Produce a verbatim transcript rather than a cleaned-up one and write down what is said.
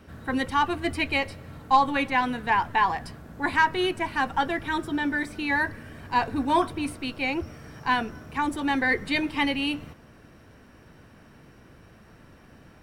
from the top of the ticket all the way down the val- ballot. We're happy to have other council members here uh, who won't be speaking. Um, Council Member Jim Kennedy